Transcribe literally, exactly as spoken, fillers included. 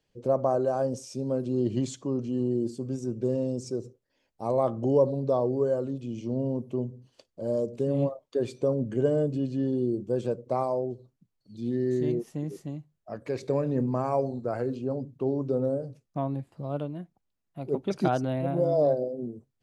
trabalhar em cima de risco de subsidências. A Lagoa Mundaú é ali de junto. É, tem Sim, uma questão grande de vegetal, sim, de sim, sim. a questão animal da região toda, né? Fauna e flora, né? É Eu complicado, esqueci né? como é.